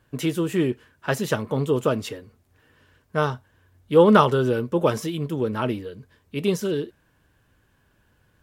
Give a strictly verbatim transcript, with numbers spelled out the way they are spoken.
你提出去还是想工作赚钱。那有脑的人，不管是印度人哪里人，一定是